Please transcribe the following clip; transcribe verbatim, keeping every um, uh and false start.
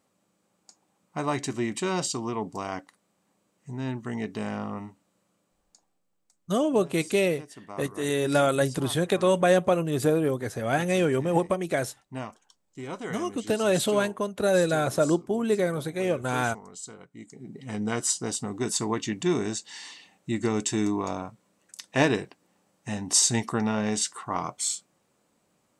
I like to leave just a little black and then bring it down. No, porque es que este, la, la instrucción es que todos vayan para la universidad. Digo, que se vayan ellos, yo me voy para mi casa. No, que usted no, eso va en contra de la salud pública, que no sé qué yo, nada. And that's, that's no good. So what you do is you go to uh, edit and synchronize crops.